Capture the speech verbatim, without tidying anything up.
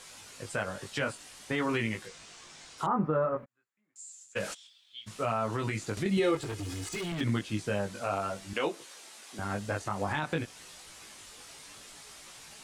et cetera. It's just they were leading a coup. Hamza this. He uh, released a video to the B B C in which he said, uh, nope, nah, that's not what happened.